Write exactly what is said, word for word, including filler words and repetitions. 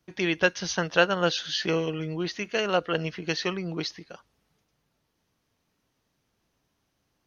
La seva activitat s'ha centrat en la sociolingüística i la planificació lingüística.